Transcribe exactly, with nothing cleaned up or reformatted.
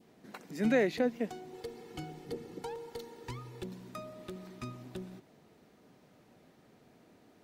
जिंदा है शायद क्या?